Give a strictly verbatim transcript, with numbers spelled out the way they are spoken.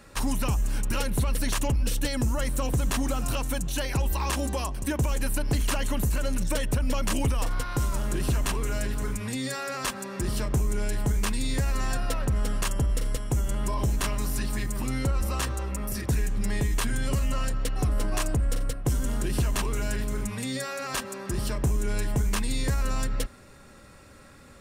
Cruiser, dreiundzwanzig Stunden stehen Race aus dem Pudern, treffe Jay aus Aruba. Wir beide sind nicht gleich, uns trennen Welten, mein Bruder. Ich hab Brüder, ich bin nie allein. Ich hab Brüder, ich bin nie allein. Warum kann es nicht wie früher sein? Sie treten mir die Türen ein. Ich hab Brüder, ich bin nie allein. Ich hab Brüder, ich bin nie allein.